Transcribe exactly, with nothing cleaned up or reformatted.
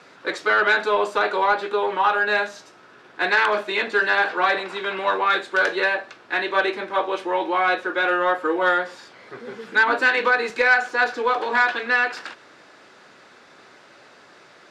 experimental, psychological, modernist, and now with the internet, writing's even more widespread yet. Anybody can publish worldwide, for better or for worse. Now it's anybody's guess as to what will happen next.